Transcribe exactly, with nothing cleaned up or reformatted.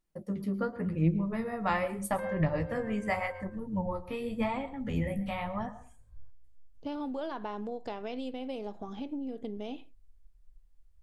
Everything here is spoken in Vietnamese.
Tôi chưa có kinh nghiệm mua vé máy bay, xong tôi đợi tới visa tôi mới mua, cái giá nó bị lên cao á. Thế hôm bữa là bà mua cả vé đi vé về là khoảng hết bao nhiêu tiền vé?